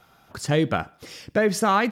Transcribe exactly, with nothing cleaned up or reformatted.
October. Both sides